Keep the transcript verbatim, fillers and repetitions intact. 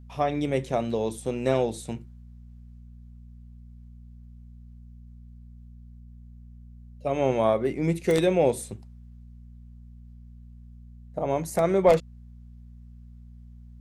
Hangi mekanda olsun, ne olsun? Tamam abi. Ümitköy'de mi olsun? Tamam. Sen mi baş